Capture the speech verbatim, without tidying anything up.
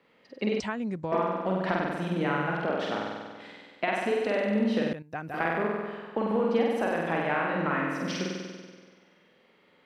in Italien geboren und kam mit sieben Jahren nach Deutschland. Erst lebte er in München, dann Freiburg und wohnt jetzt seit ein paar Jahren in Mainz und studiert.